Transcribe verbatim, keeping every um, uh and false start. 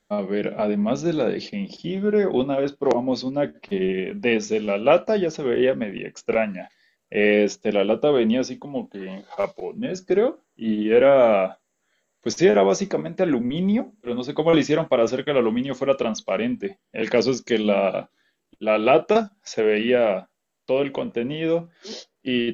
A ver, además de la de jengibre, una vez probamos una que desde la lata ya se veía media extraña. Este, la lata venía así como que en japonés, creo, y era, pues sí, era básicamente aluminio, pero no sé cómo le hicieron para hacer que el aluminio fuera transparente. El caso es que la, la lata se veía todo el contenido y